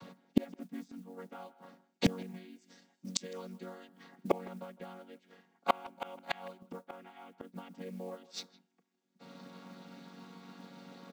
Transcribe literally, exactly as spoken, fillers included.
He has the pieces for without. Killing knees, Jalen Duren, Boyan Bogdanovic, um, um, Alec, uh, Chris Monte Morris.